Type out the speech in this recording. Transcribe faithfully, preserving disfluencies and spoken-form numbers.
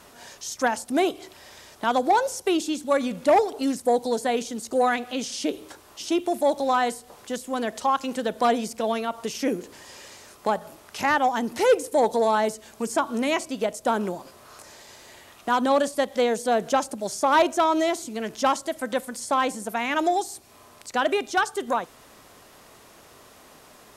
stressed meat. Now, the one species where you don't use vocalization scoring is sheep. Sheep will vocalize just when they're talking to their buddies going up the chute. But cattle and pigs vocalize when something nasty gets done to them. Now, notice that there's adjustable sides on this. You can adjust it for different sizes of animals. It's got to be adjusted right.